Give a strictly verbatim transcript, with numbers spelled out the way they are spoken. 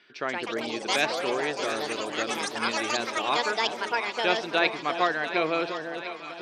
Trying to bring you the best stories our little W community has to offer. Justin Dyke is my partner and co-host.